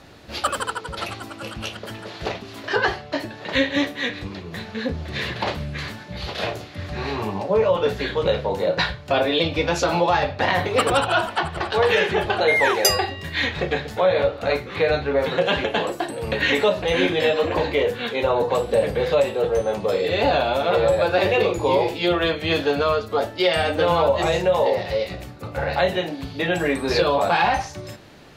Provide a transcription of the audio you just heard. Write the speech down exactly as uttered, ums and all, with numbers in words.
Hmm, why all the seafood I forget? Pariling kita sa mukha eh. Why the seafood I forget? Why I cannot remember the seafood? Mm, because maybe we never cook it in our content. That's why I don't remember it. Yeah, yeah. But I, I think you, you reviewed the nose, but yeah, the no, nose is, I know. Yeah, yeah. Right. I didn't didn't review it. So fast.